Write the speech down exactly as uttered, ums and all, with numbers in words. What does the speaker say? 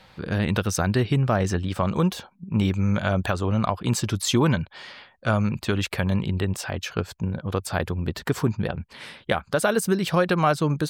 äh, interessante Hinweise liefern und neben äh, Personen auch Institutionen ähm, natürlich können in den Zeitschriften oder Zeitungen mitgefunden werden. Ja, das alles will ich heute mal so ein bisschen